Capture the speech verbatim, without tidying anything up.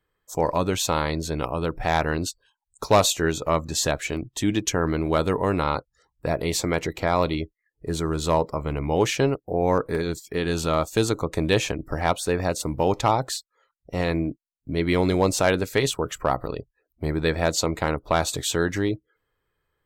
for other signs and other patterns, clusters of deception, to determine whether or not that asymmetricality is a result of an emotion or if it is a physical condition. Perhaps they've had some Botox and maybe only one side of the face works properly. Maybe they've had some kind of plastic surgery